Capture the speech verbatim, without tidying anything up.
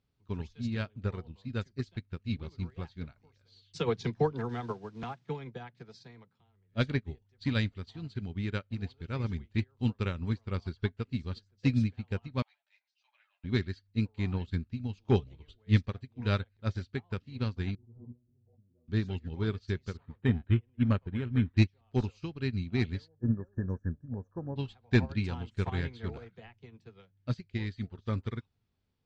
Psicología de reducidas expectativas inflacionarias. Agregó, si la inflación se moviera inesperadamente contra nuestras expectativas, significativamente sobre los niveles en que nos sentimos cómodos, y en particular las expectativas de inflación, debemos moverse persistente y materialmente por sobre niveles en los que nos sentimos cómodos, tendríamos que reaccionar. Así que es importante recordar